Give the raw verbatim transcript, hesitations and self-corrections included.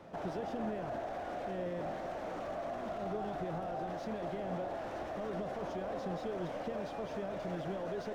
Position there. Um, I don't know if he has, I haven't seen it again, but that was my first reaction, so it was Kenny's first reaction as well. But it's a